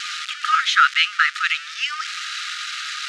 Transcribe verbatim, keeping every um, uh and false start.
Car shopping by putting you